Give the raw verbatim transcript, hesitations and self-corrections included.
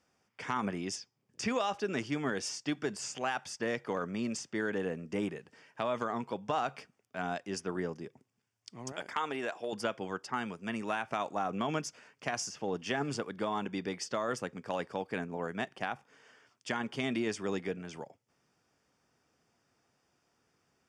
comedies. Too often the humor is stupid slapstick or mean-spirited and dated. However, Uncle Buck uh, is the real deal. All right. A comedy that holds up over time with many laugh-out-loud moments. Cast is full of gems that would go on to be big stars like Macaulay Culkin and Laurie Metcalf. John Candy is really good in his role.